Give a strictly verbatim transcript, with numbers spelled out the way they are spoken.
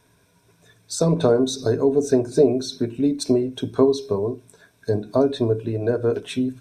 Sometimes I overthink things which leads me to postpone and ultimately never achieve